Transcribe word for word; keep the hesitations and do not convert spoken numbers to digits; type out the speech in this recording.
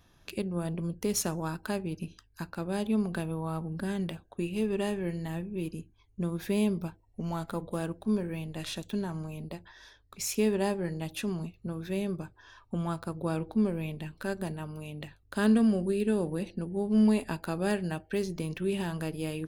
Edward Mutesa wa kabiri akaba ari omugabe wa Buganda kwiha ebiro abiri na bibiri Novemba omwaka gwa rukumi rwenda ashatu na mwenda kuhisya ebiro abiri na kimwe Novemba omwaka gwa rukumi rwenda nkaaga na mwenda kandi omu bwire obwe nibwo bumwe akaba ari na President w'ihanga rya Uganda.